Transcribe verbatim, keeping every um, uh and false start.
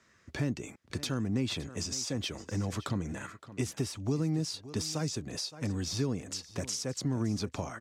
Pending, determination is essential in overcoming them. It's this willingness, decisiveness, and resilience that sets Marines apart.